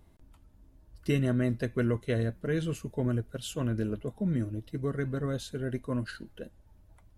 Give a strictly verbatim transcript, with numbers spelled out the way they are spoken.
Tieni a mente quello che hai appreso su come le persone della tua community vorrebbero essere riconosciute.